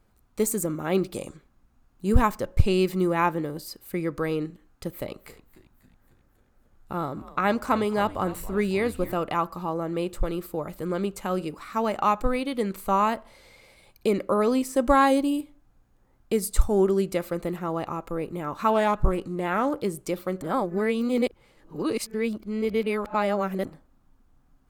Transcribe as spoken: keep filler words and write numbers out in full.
This is a mind game. You have to pave new avenues for your brain to think. Um, I'm coming up on three years without alcohol on May twenty-fourth. And let me tell you, how I operated and thought in early sobriety is totally different than how I operate now. How I operate now is different. No, we're in it.